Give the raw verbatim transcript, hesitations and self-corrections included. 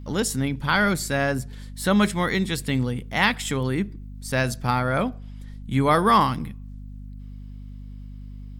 listening, Paro says, so much more interestingly, actually, says Paro, you are wrong.